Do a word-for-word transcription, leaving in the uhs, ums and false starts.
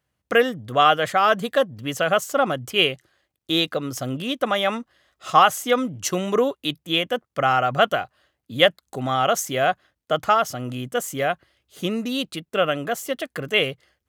April द्वादशाधिकद्विसहस्रमध्ये एकं सङ्गीतमयं हास्यं झुम्रू इत्येतत् प्रारभत, यत् कुमारस्य तथा सङ्गीतस्य, हिन्दीचित्ररङ्गस्य च कृते